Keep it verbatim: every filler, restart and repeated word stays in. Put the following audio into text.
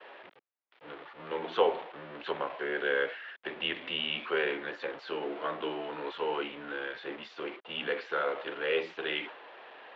Non lo so, mhmm, insomma per per dirti que nel senso quando, non lo so, in se hai visto E T l'extraterrestre